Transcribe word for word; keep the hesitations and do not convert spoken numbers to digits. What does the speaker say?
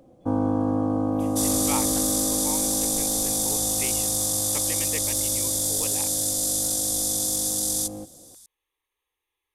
In fact, performance differences in both stations supplement their continued overlap.